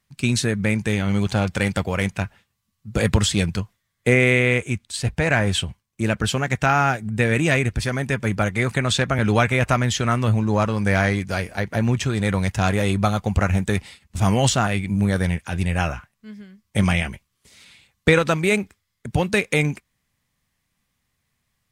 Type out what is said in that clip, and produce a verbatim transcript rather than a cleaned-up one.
quince, veinte, a mí me gusta dar treinta, cuarenta por ciento. Eh, y se espera eso. Y la persona que está debería ir, especialmente y para aquellos que no sepan, el lugar que ella está mencionando es un lugar donde hay, hay, hay, hay mucho dinero en esta área y van a comprar gente famosa y muy adinerada uh-huh. en Miami. Pero también ponte en